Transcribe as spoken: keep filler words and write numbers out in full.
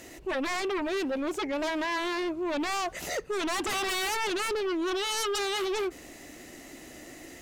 หัวหน้าหนูไม่เห็นจะรู้สึกอะไรนะหัวหน้าหัวหน้าใจร้ายหัวหน้าหนูหัวหน้า